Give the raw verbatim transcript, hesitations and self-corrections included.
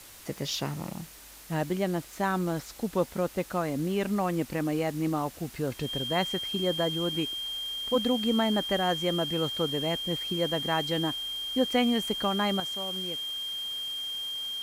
se dešavalo. Biljanac sam skup protekao je mirno, on je prema jednima okupio četrdeset hiljada ljudi, po drugima je na Terazijama bilo sto devetnaest hiljada građana i ocenjuje se kao najmasovnije